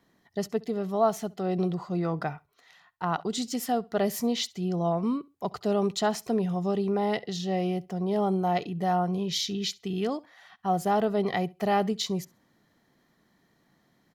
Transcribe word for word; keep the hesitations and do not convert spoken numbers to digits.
Respektíve volá sa to jednoducho yoga. A učíte sa ju presne štýlom, o ktorom často my hovoríme, že je to nielen najideálnejší štýl, ale zároveň aj tradičný